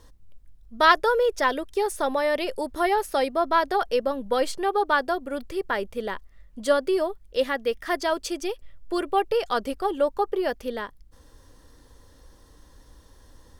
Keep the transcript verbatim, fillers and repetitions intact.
ବାଦମି ଚାଲୁକ୍ୟ ସମୟରେ ଉଭୟ ଶୈବବାଦ ଏବଂ ବୈଷ୍ଣବବାଦ ବୃଦ୍ଧି ପାଇଥିଲା, ଯଦିଓ ଏହା ଦେଖାଯାଉଛି ଯେ ପୂର୍ବଟି ଅଧିକ ଲୋକପ୍ରିୟ ଥିଲା ।